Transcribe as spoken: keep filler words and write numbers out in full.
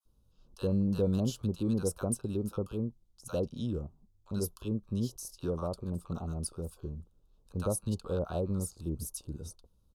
Denn der Mensch, mit dem ihr das ganze Leben verbringt, seid ihr. Und es bringt nichts, die Erwartungen von anderen zu erfüllen, wenn das nicht euer eigenes Lebensziel ist.